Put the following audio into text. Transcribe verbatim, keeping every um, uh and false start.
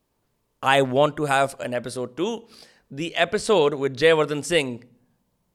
I want to have an episode two. The episode with Jayavardhan Singh